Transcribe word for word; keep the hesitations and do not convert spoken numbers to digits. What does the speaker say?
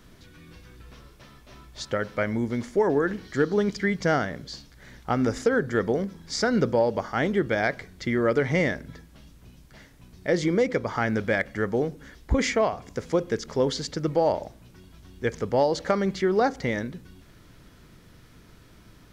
Start by moving forward, dribbling three times. On the third dribble, send the ball behind your back to your other hand. As you make a behind-the-back dribble, push off the foot that's closest to the ball. If the ball is coming to your left hand,